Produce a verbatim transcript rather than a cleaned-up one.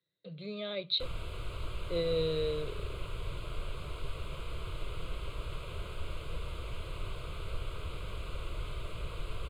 Dünya için, eee